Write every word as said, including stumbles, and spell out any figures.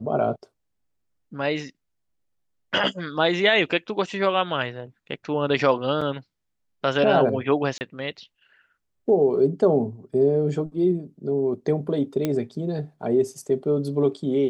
Barato. Mas, mas e aí, o que é que tu gosta de jogar mais, velho? O que é que tu anda jogando? Tá zerando Cara, algum jogo recentemente? pô, então, eu joguei no. Tem um Play três aqui, né? Aí esses tempos eu desbloqueei